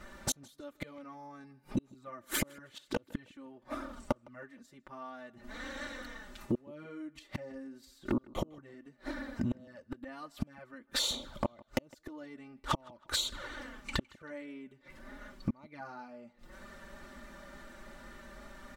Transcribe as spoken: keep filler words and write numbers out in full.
some stuff going on. This is our first official emergency pod. Woj has reported that the Dallas Mavericks are escalating talks to trade my guy